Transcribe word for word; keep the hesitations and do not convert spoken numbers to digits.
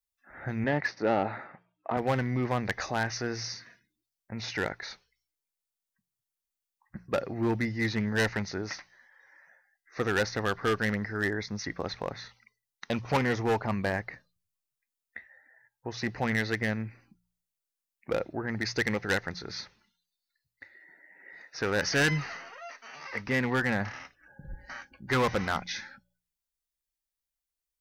Next, uh, I want to move on to classes and structs, but we'll be using references for the rest of our programming careers in C plus plus. And pointers will come back. We'll see pointers again, but we're going to be sticking with references. So that said, again, we're going to go up a notch.